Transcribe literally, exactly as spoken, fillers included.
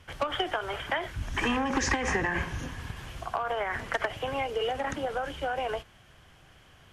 Πόσο ετών είστε? Είμαι είκοσι τέσσερα. Ωραία. Καταρχήν η αγγελία γράφει για δώρηση ωραία.